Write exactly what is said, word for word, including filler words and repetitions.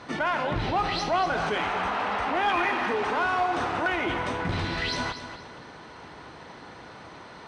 Battle looks promising. We're into round three.